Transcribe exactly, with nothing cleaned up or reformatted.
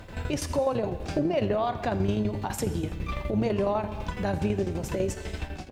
Escolham o melhor caminho a seguir, o melhor da vida de vocês.